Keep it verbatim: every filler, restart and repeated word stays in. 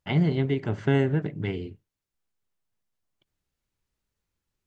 Nãy thì em đi cà phê với bạn bè.